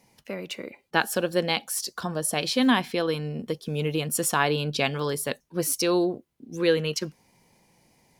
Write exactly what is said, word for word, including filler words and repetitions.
Very true. That's sort of the next conversation I feel in the community and society in general, is that we still really need to